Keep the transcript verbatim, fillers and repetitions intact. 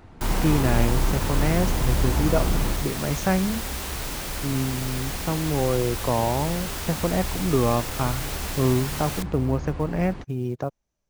Kỳ này Synchrones về từ di động điện máy xanh, ừ, xong rồi có Synchrones cũng được à. Ừ, tao cũng từng mua Synchrones thì tao